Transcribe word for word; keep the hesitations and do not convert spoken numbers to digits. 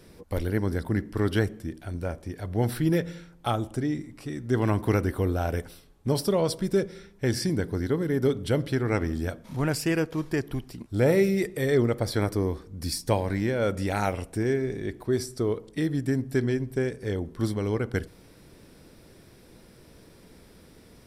Parleremo di alcuni progetti andati a buon fine, altri che devono ancora decollare. Nostro ospite è il sindaco di Roveredo, Giampiero Raveglia. Buonasera a tutte e a tutti. Lei è un appassionato di storia, di arte, e questo evidentemente è un plusvalore per